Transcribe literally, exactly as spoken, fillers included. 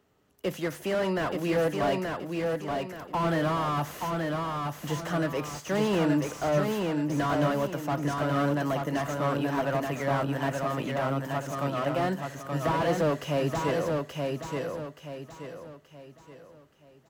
If you're feeling that if weird, feeling like that weird, like on and off, on and off, just kind of extremes, just kind of, extremes of not knowing what the fuck is going on, and then like the next moment you have it all figured out, and the next moment you don't know what the fuck is going on again, that is okay too. That is okay too.